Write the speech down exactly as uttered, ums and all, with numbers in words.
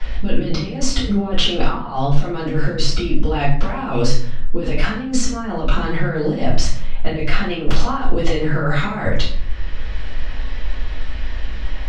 But Medea stood watching all from under her steep black brows, with a cunning smile upon her lips, and a cunning plot within her heart.